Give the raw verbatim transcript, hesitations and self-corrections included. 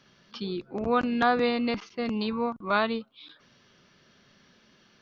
t uwo na bene se ni bo bari